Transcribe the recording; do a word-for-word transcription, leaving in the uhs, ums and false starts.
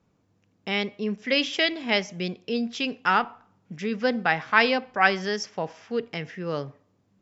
and inflation has been inching up driven by higher prices for food and fuel